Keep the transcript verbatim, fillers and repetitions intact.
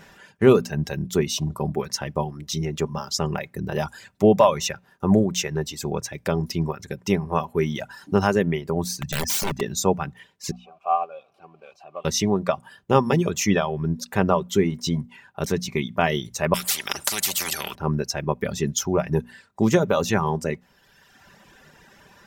热腾腾最新公布的财报，我们今天就马上来跟大家播报一下。那目前呢，其实我才刚听完这个电话会议啊，那他在美东时间四点收盘是先发了他们的财报的新闻稿，那蛮有趣的、啊。我们看到最近啊这几个礼拜财报季嘛，科技巨头他们的财报表现出来呢，股价表现好像在